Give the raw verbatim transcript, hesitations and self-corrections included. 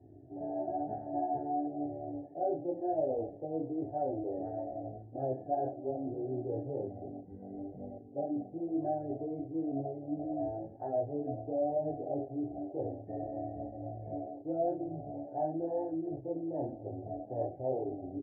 As the narrow stay behind her, my fat wonders ahead. Then see my daydreaming, I heard God as he said. Friend, I know you've been lonesome for home.